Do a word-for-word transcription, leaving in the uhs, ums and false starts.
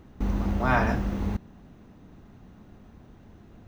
ว่านะ